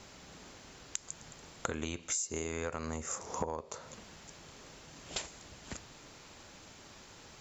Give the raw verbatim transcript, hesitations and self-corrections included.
клип северный флот